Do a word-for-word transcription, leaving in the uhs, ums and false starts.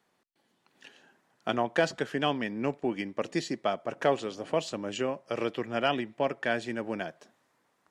En el cas que finalment no puguin participar per causes de força major, es retornarà l'import que hagin abonat.